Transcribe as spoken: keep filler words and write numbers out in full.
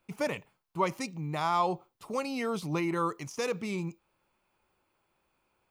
fit in. Do I think now, twenty years later, instead of being